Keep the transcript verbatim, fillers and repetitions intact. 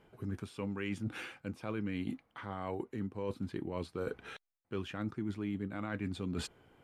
with me for some reason and telling me how important it was that Bill Shankly was leaving, and I didn't understand